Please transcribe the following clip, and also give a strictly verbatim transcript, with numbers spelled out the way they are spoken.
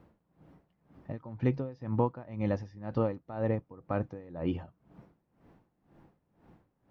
El conflicto desemboca en el asesinato del padre por parte de la hija.